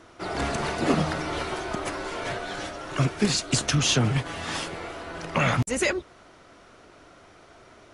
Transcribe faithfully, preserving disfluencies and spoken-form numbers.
No, this is too soon. Is this him?